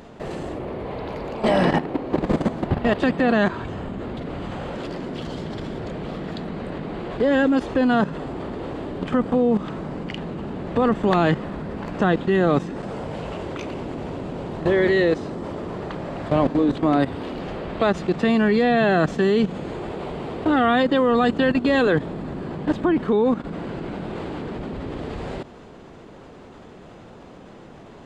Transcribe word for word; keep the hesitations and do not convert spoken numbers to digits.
Yeah, check that out. Yeah, it must have been a triple butterfly type deals. There it is. If I don't lose my plastic container, yeah, see? Alright, they were right there together. That's pretty cool.